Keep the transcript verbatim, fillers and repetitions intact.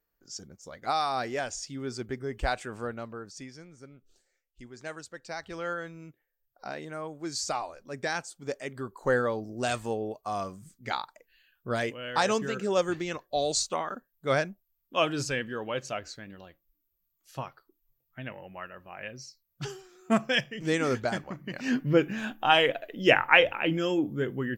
And it's like, ah, yes, he was a big league catcher for a number of seasons, and he was never spectacular, and uh, you know, was solid. Like that's the Edgar Quero level of guy, right? Where I don't think he'll ever be an all-star. Go ahead. Well, I'm just saying, if you're a White Sox fan, you're like, fuck, I know Omar Narvaez. Like, they know the bad one. Yeah. But I, yeah, I, I know that what you're